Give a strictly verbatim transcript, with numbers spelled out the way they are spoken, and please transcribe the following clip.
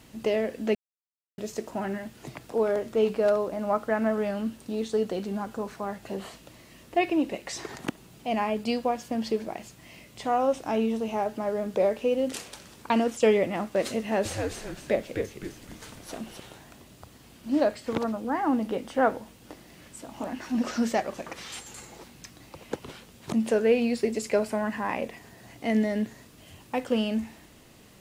they're the just a corner, or they go and walk around my room. Usually they do not go far because they're guinea pigs, and I do watch them supervise. Charles, I usually have my room barricaded. I know it's dirty right now, but it has, it has, has barricades. barricades. So he likes to run around and get in trouble. So hold on, I'm gonna close that real quick. And so they usually just go somewhere and hide, and then I clean.